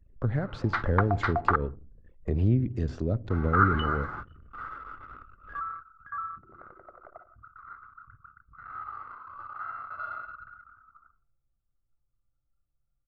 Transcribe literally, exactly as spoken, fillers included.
Perhaps his parents were killed, and he is left alone in the world.